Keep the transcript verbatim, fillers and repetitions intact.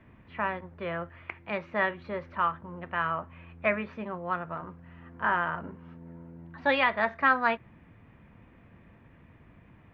trying to do, instead of just talking about every single one of them. Um, so yeah, that's kind of like